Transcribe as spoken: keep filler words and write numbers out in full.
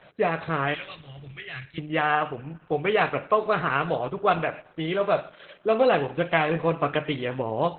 อยากหายแล้วหมอผมไม่อยากกินยาผมผมไม่อยากแบบต้องมาหาหมอทุกวันแบบนี้แล้วแบบแล้วเมื่อไหร่ผมจะกลายเป็นคนปกติอะหมอ